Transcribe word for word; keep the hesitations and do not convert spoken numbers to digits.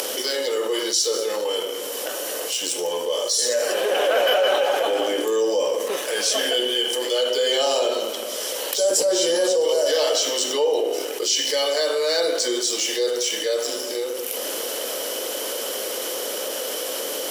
And everybody just sat there and went, she's one of us. Yeah. We'll leave her alone. And she, and from that day on, that's how she handled that. Yeah, she was gold. But she kind of had an attitude, so she got, she got to, you know,